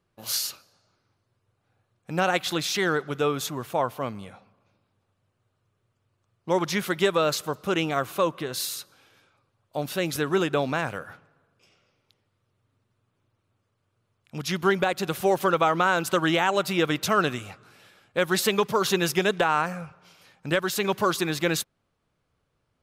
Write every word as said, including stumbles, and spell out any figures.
and not actually share it with those who are far from you. Lord, would you forgive us for putting our focus on things that really don't matter? Would you bring back to the forefront of our minds the reality of eternity? Every single person is going to die, and every single person is going to